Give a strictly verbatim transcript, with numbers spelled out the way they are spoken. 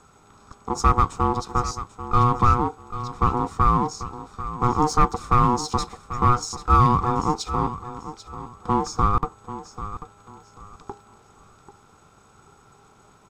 Inside that phone, just press O vowel to put in the phrase. And inside the phrase, just press O in each one. Inside.